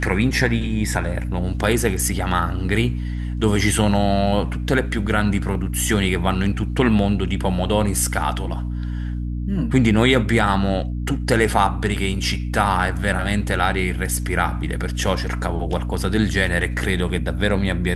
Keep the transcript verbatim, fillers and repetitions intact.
provincia di Salerno, un paese che si chiama Angri, dove ci sono tutte le più grandi produzioni che vanno in tutto il mondo di pomodori in scatola. Mm. Quindi noi abbiamo tutte le fabbriche in città, è veramente l'aria irrespirabile, perciò cercavo qualcosa del genere e credo che davvero mi abbia